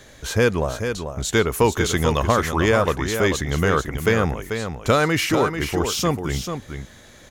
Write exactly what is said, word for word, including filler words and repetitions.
Headlines. Headlines. Instead of focusing Instead of on the harsh on realities, realities facing American, facing American families. families. Time is short Time is before short something, before something